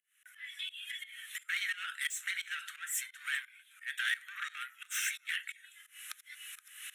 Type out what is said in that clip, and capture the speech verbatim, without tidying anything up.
Beira esmerilatuak zituen, eta egur landu finak.